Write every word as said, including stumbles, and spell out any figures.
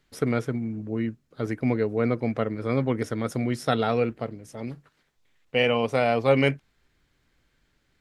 se me hace muy así como que bueno con parmesano porque se me hace muy salado el parmesano. Pero, o sea, usualmente